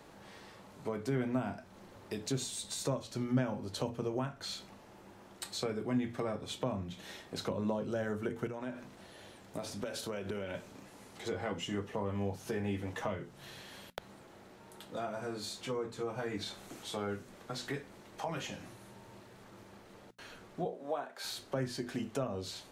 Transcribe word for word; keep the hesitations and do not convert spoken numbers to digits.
By doing that, it just starts to melt the top of the wax, so that when you pull out the sponge, it's got a light layer of liquid on it. That's the best way of doing it, because it helps you apply a more thin, even coat. That has dried to a haze, so let's get polishing. What wax basically does